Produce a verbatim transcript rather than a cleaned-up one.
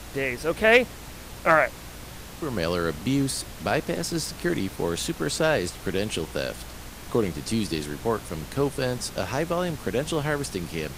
days, okay? Alright. Supermailer abuse bypasses security for supersized credential theft. According to Tuesday's report from Cofense, a high-volume credential harvesting campaign